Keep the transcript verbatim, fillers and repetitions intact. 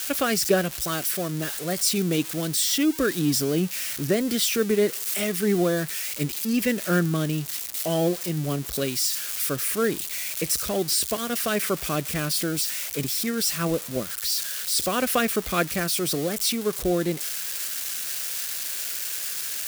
Spotify's got a platform that lets you make one super easily, then distribute it everywhere, and even earn money all in one place for free. It's called Spotify for Podcasters, and here's how it works. Spotify for Podcasters lets you record an